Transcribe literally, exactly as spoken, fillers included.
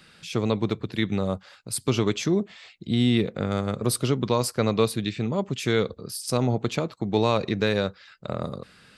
що вона буде потрібна споживачу. І е, розкажи, будь ласка, на досвіді Фінмапу, чи з самого початку була ідея е,